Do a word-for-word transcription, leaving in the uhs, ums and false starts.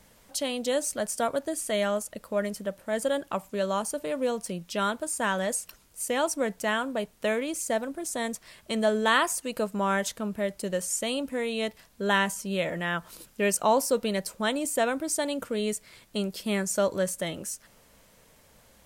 Changes. Let's start with the sales. According to the president of Realosophy Realty, John Pasales, sales were down by thirty-seven percent in the last week of March compared to the same period last year. Now, there's also been a twenty-seven percent increase in canceled listings.